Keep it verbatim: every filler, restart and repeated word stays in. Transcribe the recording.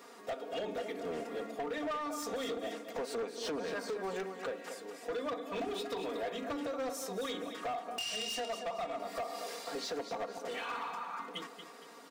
だと思うんだけど、これはすごいよね。これすごいです。ひゃくごじゅっかいすごい。これはこの人のやり方がすごいのか、会社がバカなのか。会社がバカですね。いやー